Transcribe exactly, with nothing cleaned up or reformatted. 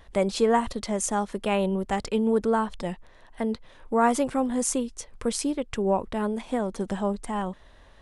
Then she laughed at herself again with that inward laughter, and, rising from her seat, proceeded to walk down the hill to the hotel.